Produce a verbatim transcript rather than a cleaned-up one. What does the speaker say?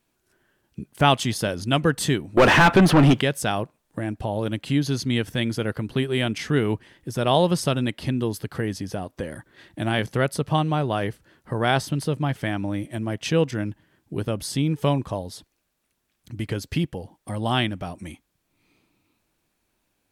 Fauci says, number two, what happens when he gets out, Rand Paul, and accuses me of things that are completely untrue is that all of a sudden it kindles the crazies out there. And I have threats upon my life, harassments of my family and my children with obscene phone calls because people are lying about me.